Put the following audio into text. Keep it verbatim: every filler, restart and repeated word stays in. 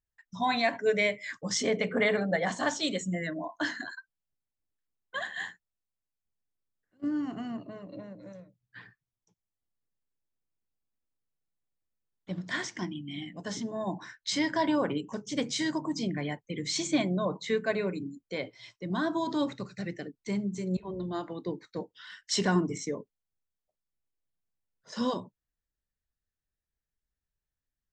翻訳で教えてくれるんだ。優しいですね、でも。うんうんうんうんうん。でも確かにね、私も中華料理、こっちで中国人がやってる四川の中華料理に行って、で、麻婆豆腐とか食べたら全然日本の麻婆豆腐と違うんですよ。そう。